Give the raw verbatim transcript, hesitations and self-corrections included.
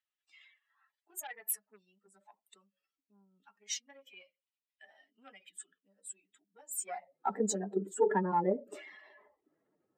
Questa ragazza qui cosa ha fatto? Mm, a prescindere che eh, non è più sul, eh, su YouTube, si è ha cancellato il suo canale